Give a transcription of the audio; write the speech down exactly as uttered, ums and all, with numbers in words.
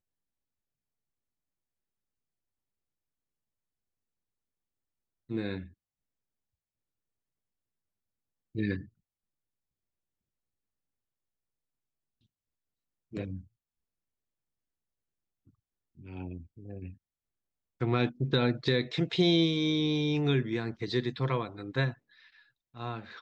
네, 네, 네. 아, 네. 정말 진짜 이제 캠핑을 위한 계절이 돌아왔는데, 아,